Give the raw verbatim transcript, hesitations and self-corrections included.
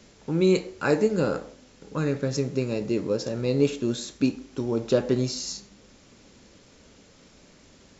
for me I think uh one impressive thing I did was I managed to speak to a Japanese